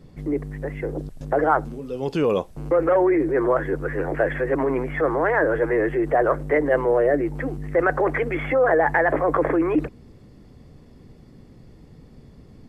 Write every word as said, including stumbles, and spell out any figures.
Des prestations. Pas grave. Bon, de l'aventure alors. Ouais, bah oui, mais moi, je, enfin, je faisais mon émission à Montréal. J'avais, j'étais à l'antenne à Montréal et tout. C'était ma contribution à la, à la francophonie.